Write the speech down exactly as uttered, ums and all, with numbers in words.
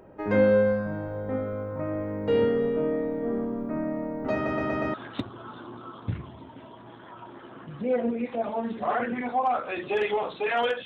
Yeah, we get that one. All right, you know what? Hey, Jay, you want a sandwich?